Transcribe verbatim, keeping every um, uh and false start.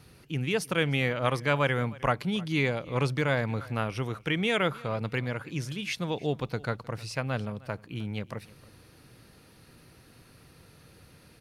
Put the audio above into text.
инвесторами, разговариваем про книги, разбираем их на живых примерах, на примерах из личного опыта, как профессионального, так и непрофессионального.